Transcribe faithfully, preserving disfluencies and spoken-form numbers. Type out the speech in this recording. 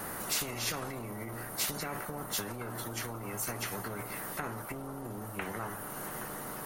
现效力于新加坡职业足球联赛球队淡滨尼流浪。